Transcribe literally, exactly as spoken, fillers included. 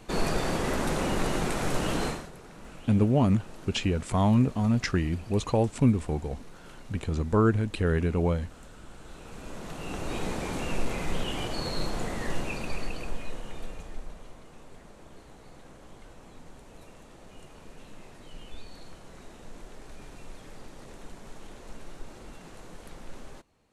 And the one which he had found on a tree was called Fundevogel, because a bird had carried it away.